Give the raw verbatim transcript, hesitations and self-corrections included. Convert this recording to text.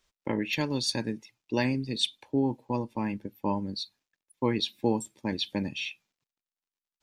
Barrichello said that he blamed his poor qualifying performance for his fourth place finish.